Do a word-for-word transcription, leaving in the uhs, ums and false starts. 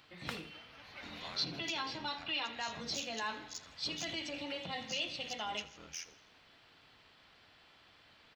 শিবপ্রীতি আসা মাত্রই আমরা বুঝে গেলাম শিবপ্রীতি যেখানে থাকবে সেখানে অনেক